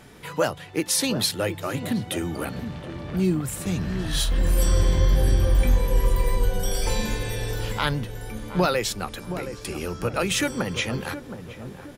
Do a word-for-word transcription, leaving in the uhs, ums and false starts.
Well, it seems like I can do um, new things. And, well, it's not a big deal, but I should mention...